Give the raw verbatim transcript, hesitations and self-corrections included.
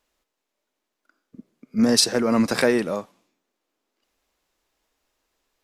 ماشي حلو، انا متخيل اه.